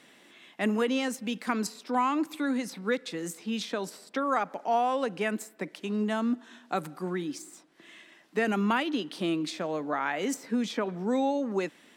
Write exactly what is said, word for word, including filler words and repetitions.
And when he has become strong through his riches, he shall stir up all against the kingdom of Greece. Then a mighty king shall arise, who shall rule with